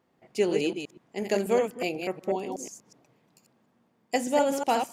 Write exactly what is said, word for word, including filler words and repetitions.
delete and convert anchor points, as well as pass